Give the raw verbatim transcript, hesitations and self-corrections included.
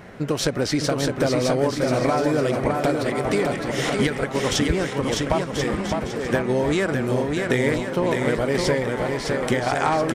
Entonces precisamente, Entonces, precisamente a la labor de la radio, de la importancia que tiene y el reconocimiento por parte del gobierno de esto, me parece que habla